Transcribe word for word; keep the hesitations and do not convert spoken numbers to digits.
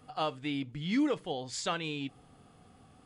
of the beautiful sunny